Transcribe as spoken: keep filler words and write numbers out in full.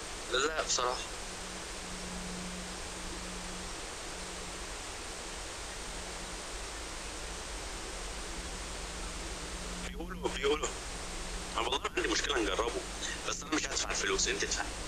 لا بصراحة. بيقولوا بيقولوا انا والله عندي مشكلة نجربه، بس انا مش هدفع الفلوس، انت ادفع.